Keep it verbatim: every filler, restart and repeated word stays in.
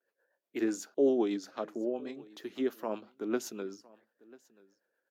It is always heartwarming to hear from the listeners.